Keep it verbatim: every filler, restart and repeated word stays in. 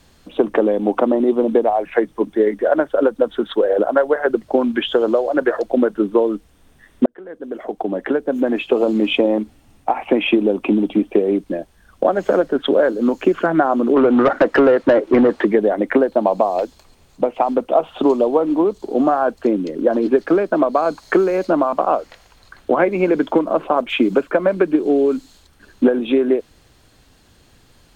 نفس الكلام. وكمان ايفن امبارح على الفيسبوك تاعي انا سالت نفس السؤال. انا واحد بكون بيشتغل لو انا بحكومه الظل، ما كلاتنا بالحكومه كلاتنا بدنا نشتغل مشان احسن شيء للكوميونتي تاعتنا. وانا سالت السؤال انه كيف رحنا عم نقول انه رحنا كلاتنا يونت كده، يعني كلاتنا مع بعض بس عم بتاثروا لوان جروب ومع الثانيه. يعني اذا كلاتنا مع بعض كلاتنا مع بعض، وهيدي هي اللي بتكون اصعب شيء. بس كمان بدي اقول للجالية